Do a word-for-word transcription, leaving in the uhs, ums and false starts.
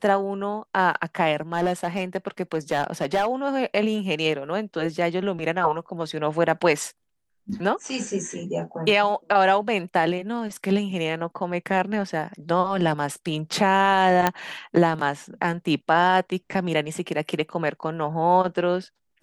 entra uno a, a caer mal a esa gente porque pues ya, o sea, ya uno es el ingeniero, ¿no? Entonces ya ellos lo miran a uno como si uno fuera pues, ¿no? Sí, sí, sí, de Y acuerdo. au- ahora aumentarle, no, es que la ingeniera no come carne, o sea, no, la más pinchada, la más antipática, mira, ni siquiera quiere comer con nosotros.